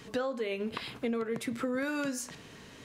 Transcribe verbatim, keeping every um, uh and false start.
building in order to peruse